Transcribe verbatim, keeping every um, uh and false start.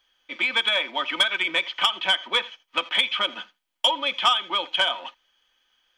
Be the day where humanity makes contact with the Patron. Only time will tell.